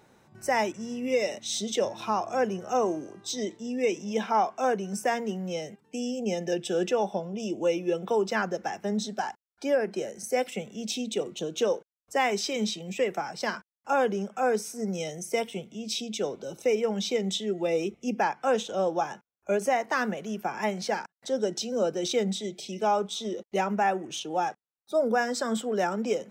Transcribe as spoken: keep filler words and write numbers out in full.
在一月十九号二零二五至一月一号二零三零年第一年的折旧红利为原购价的百分之百。第二点 Section 一百七十九折旧，在现行税法下，二零二四年 Section 一百七十九的费用限制为一百二十二万，而在大美丽法案下，这个金额的限制提高至两百五十万。纵观上述两点，